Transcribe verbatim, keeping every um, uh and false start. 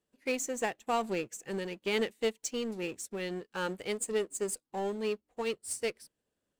increases at twelve weeks, and then again at fifteen weeks when um, the incidence is only zero point six